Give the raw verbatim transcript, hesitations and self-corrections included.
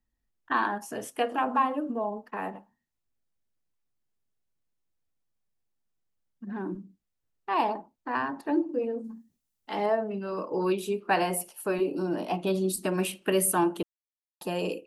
Ah, só isso que é trabalho bom, cara. Uhum. É, tá tranquilo. É, amigo, hoje parece que foi. É que a gente tem uma expressão aqui que é